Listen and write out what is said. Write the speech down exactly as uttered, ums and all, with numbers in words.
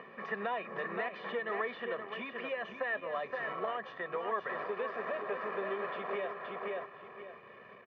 Tonight, the next generation of G P S satellites launched into orbit. So this is it. This is the new G P S. G P S.